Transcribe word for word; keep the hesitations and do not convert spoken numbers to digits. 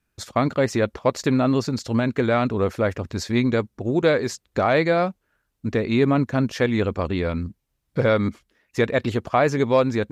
aus Frankreich. Sie hat trotzdem ein anderes Instrument gelernt oder vielleicht auch deswegen. Der Bruder ist Geiger und der Ehemann kann Celli reparieren. Ähm, sie hat etliche Preise gewonnen, sie hat